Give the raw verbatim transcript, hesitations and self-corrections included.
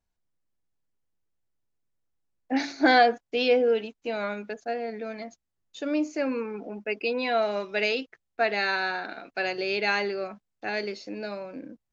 Ajá, sí, es durísimo empezar el lunes. Yo me hice un, un pequeño break para, para leer algo. Estaba leyendo un,